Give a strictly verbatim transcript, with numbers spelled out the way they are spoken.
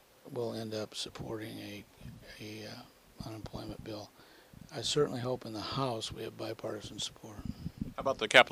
will end up supporting a, a uh, unemployment bill. I certainly hope in the House we have bipartisan support. How about the capital